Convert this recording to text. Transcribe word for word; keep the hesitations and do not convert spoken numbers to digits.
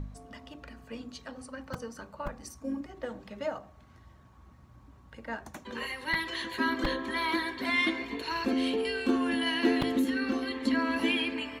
Daqui pra frente, ela só vai fazer os acordes com o dedão, quer ver, ó? Pegar.